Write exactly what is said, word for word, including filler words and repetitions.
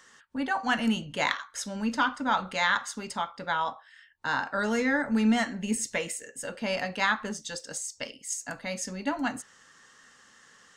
We don't want any gaps. When we talked about gaps, we talked about uh, earlier, we meant these spaces, okay? A gap is just a space, okay? So we don't want